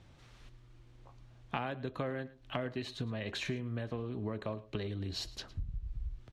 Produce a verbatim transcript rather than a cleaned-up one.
Add the current artist to my extreme metal workout playlist.